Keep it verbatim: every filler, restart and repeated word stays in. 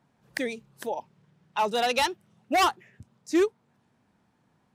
three, four. I'll do that again. One, two.